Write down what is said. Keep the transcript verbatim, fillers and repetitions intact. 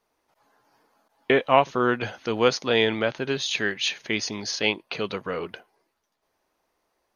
It offered the Wesleyan Methodist Church facing Saint Kilda Road.